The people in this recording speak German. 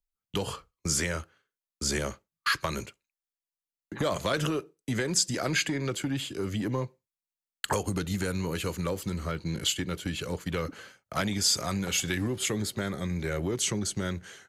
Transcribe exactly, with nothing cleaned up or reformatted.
doch sehr, sehr spannend. Ja, weitere Events, die anstehen natürlich, wie immer. Auch über die werden wir euch auf dem Laufenden halten. Es steht natürlich auch wieder einiges an. Es steht der Europe's Strongest Man an, der World's Strongest Man.